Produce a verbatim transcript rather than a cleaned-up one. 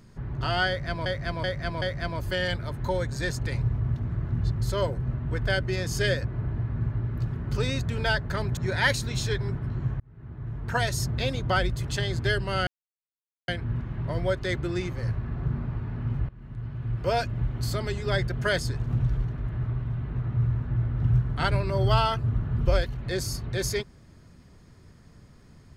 I am a, am a, am a, am a fan of coexisting. So, with that being said, please do not come to, you actually shouldn't press anybody to change their mind on what they believe in. But some of you like to press it. I don't know why, but it's it's in